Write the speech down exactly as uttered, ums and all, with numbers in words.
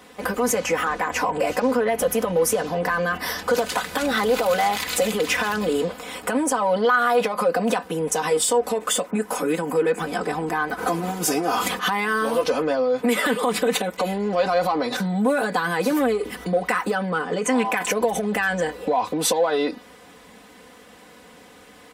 佢嗰陣時係住下架床嘅，咁佢咧就知道冇私人空間啦，佢就特登喺呢度咧整條窗簾，咁就拉咗佢，咁入邊就係 so called 屬於佢同佢女朋友嘅空間啦。咁醒啊！係啊！攞咗獎未啊佢？咩攞咗獎？咁偉大嘅發明？唔 work 啊，但係因為冇隔音啊，你真係隔咗個空間啫。哇！咁所謂。